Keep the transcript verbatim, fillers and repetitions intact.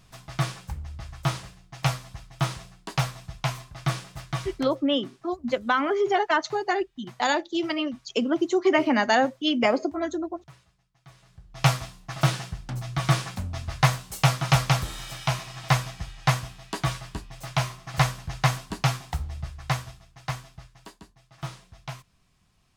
লোক নেই তো। যে- বাংলাদেশে যারা কাজ করে তারা কি তারা কি মানে এগুলো কি চোখে দেখে না? তারা কি ব্যবস্থাপনার জন্য কোনো